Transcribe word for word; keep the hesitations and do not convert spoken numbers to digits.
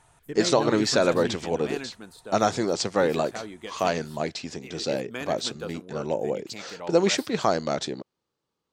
it's not going to be celebrated for what it is. And I think that's a very like high and mighty thing to say about some meat in a lot of ways. But then we should be high and mighty